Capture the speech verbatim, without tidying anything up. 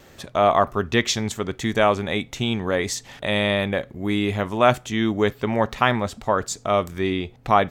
uh, our predictions for the two thousand eighteen race, and we have left you with the more timeless parts of the podcast